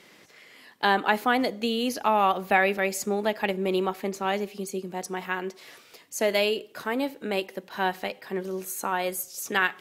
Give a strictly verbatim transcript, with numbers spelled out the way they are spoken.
Um, I find that these are very, very small. They're kind of mini muffin size, if you can see compared to my hand. So they kind of make the perfect kind of little sized snack